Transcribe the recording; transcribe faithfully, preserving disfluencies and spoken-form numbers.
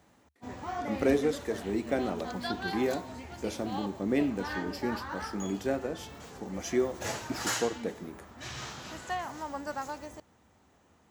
Empreses que es dediquen a la consultoria, desenvolupament de solucions personalitzades, formació i suport tècnic.